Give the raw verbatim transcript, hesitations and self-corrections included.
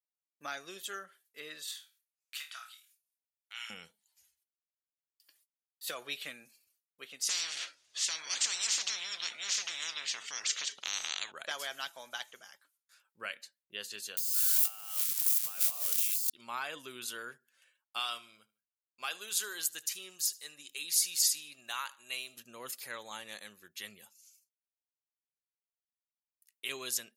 My loser is Kentucky. Mm. So we can we can save some. Actually, you should do your you should do your loser first, because uh, right. that way I'm not going back to back. Right. Yes. Yes. Yes. Um, my apologies. My loser. Um, my loser is the teams in the A C C not named North Carolina and Virginia. It was an